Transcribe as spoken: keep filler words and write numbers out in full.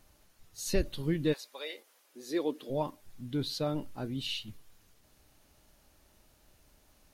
sept rue d'Esbret, zéro trois, deux cents à Vichy